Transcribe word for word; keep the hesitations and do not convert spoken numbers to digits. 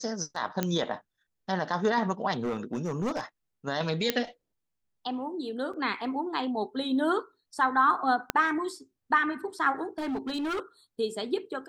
sẽ giảm thân nhiệt à? Hay là cao huyết áp nó cũng ảnh hưởng được uống nhiều nước à? Rồi em mới biết đấy. Em uống nhiều nước nè, em uống ngay một ly nước, sau đó uh, ba mươi phút sau uống thêm một ly nước thì sẽ giúp cho